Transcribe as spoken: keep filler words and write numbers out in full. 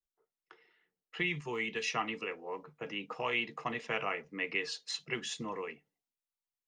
Prif fwyd y siani flewog ydy coed conifferaidd megis sbriws Norwy.